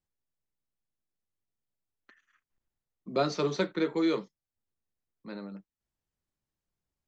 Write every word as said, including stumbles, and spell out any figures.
Ben sarımsak bile koyuyorum menemene.